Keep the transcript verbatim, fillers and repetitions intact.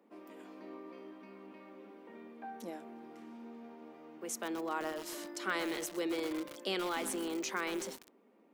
Yeah. Yeah. We spend a lot of time as women analyzing and trying to